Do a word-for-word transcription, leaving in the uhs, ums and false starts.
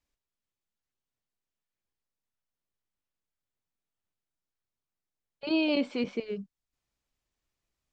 Sì, sì, sì.